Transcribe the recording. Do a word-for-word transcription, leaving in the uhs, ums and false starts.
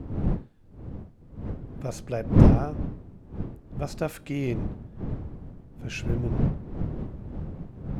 Was bleibt da? Was darf gehen? Verschwimmen?